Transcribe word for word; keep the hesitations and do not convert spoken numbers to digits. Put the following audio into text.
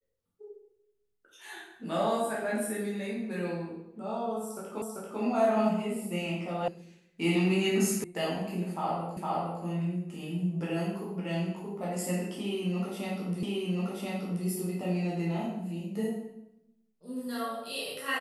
Nossa, agora você me lembrou. Nossa, como era uma resenha aquela. Ele, um menino espertão que não falava com ninguém, branco, branco, parecendo que nunca tinha, to- vi- nunca tinha to- visto vitamina D na vida.